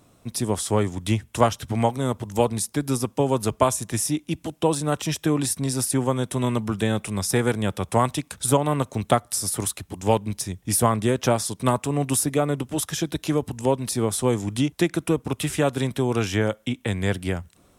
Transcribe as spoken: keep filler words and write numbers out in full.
в свои води. Това ще помогне на подводниците да запълват запасите си и по този начин ще улесни засилването на наблюдението на Северният Атлантик, зона на контакт с руски подводници. Исландия е част от НАТО, но досега не допускаше такива подводници в свои води, тъй като е против ядрените оръжия и енергия.